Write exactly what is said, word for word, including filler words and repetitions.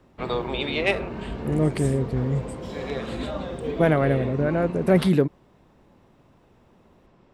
No dormí bien. Ok, ok. Eh, Bueno, bueno, bueno, tra- no, tranquilo.